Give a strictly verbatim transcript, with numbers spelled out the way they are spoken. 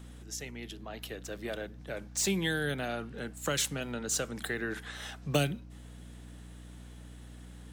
the same age as my kids. I've got a, a senior and a, a freshman and a seventh grader, but